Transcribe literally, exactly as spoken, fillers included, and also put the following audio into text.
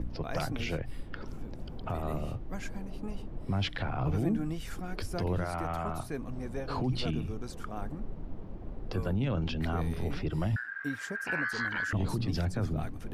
So Weiß tak, nicht. že uh, máš kávu, ktorá chutí, teda nie len, že nám vo firme, ale chutí zákazníkom.